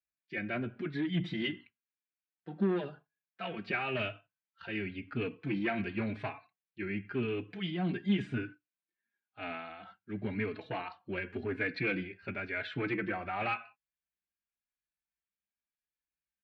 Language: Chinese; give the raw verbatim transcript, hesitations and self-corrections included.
简单的不值一提。不过到家了还有一个不一样的用法，有一个不一样的意思啊、呃，如果没有的话，我也不会在这里和大家说这个表达了。